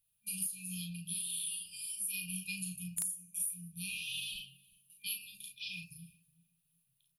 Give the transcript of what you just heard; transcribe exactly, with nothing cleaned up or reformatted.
fazendo games, e de repente tem que se defender, é complicado.